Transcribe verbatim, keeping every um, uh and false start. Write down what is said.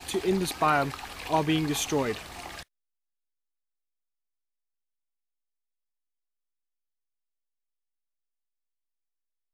in this biome are being destroyed.